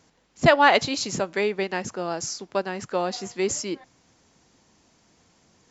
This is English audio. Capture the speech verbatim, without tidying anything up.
sec one actually she's a very very nice girl super nice girl she's very sweet